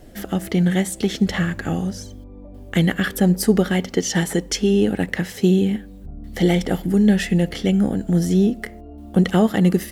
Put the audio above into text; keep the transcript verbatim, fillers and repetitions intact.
auf den restlichen Tag aus. Eine achtsam zubereitete Tasse Tee oder Kaffee, vielleicht auch wunderschöne Klänge und Musik und auch eine